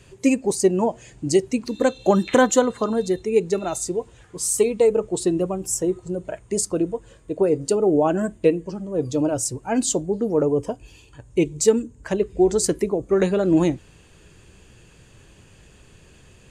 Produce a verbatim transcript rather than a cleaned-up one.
जी question नुह जी पूरा contractual form में जी एग्जाम आसो से टाइप क्वेश्चन देव एंड से क्वेश्चन प्रैक्टिस कर देखो exam one hundred ten percent तुम एग्जाम आसो एंड सबुठ बड़ कथा एग्जाम खाली कोर्स से अपलोड होगा नुहे